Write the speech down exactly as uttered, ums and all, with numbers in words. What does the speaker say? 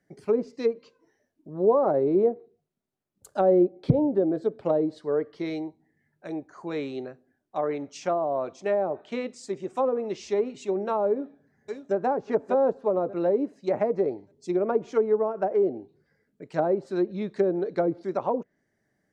way, a kingdom is a place where a king and queen are in charge. Now, kids, if you're following the sheets, you'll know that that's your first one, I believe, your heading. So you've got to make sure you write that in, okay, so that you can go through the whole